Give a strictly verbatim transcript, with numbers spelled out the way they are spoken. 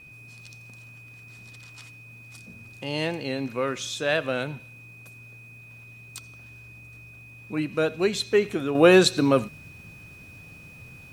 And in verse seven, we but we speak of the wisdom of